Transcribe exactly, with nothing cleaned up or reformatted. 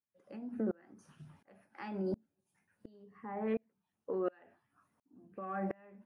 influence, if any, he held over border